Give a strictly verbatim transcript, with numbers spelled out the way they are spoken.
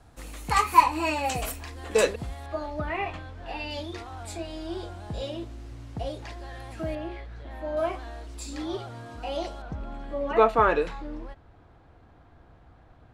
The four, eight, three, eight, eight, three, four, G, eight, four. Go find it.